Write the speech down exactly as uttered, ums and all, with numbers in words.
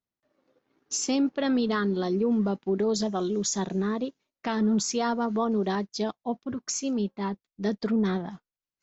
Sempre mirant la llum vaporosa del lucernari que anunciava bon oratge o proximitat de tronada.